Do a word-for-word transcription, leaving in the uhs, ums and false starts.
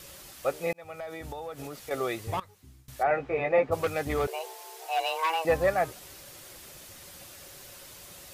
પત્નીને મનાવી બહુ જ મુશ્કેલ હોય છે, કારણ કે એને ખબર નથી હોતી જે છે ને